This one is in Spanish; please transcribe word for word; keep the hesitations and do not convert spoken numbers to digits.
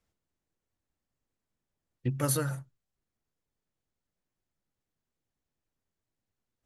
¿Qué pasa?